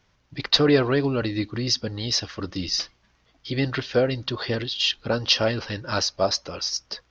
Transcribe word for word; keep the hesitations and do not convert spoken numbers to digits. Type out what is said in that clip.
Victoria regularly degrees Vanessa for this, even referring to her grandchildren as bastards.